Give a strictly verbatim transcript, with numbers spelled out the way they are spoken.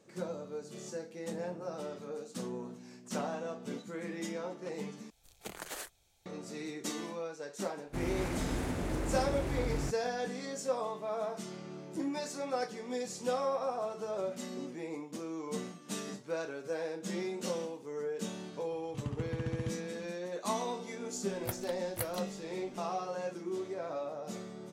Covers for second-hand lovers, oh, tied up in pretty young things. And see, who was I trying to be? Time of being sad is over. You miss them like you miss no other. Being blue is better than being over it, over it. All you sinners stand up, sing hallelujah.